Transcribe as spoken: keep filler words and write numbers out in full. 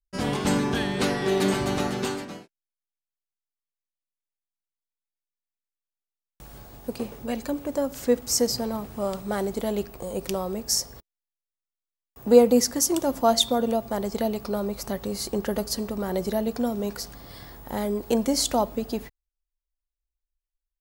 Okay, welcome to the fifth session of uh, managerial e economics. We are discussing the first module of managerial economics, that is introduction to managerial economics, and in this topic, if